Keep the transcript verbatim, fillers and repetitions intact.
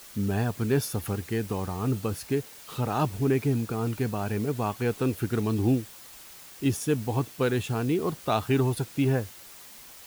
मैं अपने सफ़र के दौरान बस के ख़राब होने के इम्कान के बारे में वाक़ईतन फ़िक्रमंद हूँ। इससे बहुत परेशानी और ताख़ीर हो सकती है।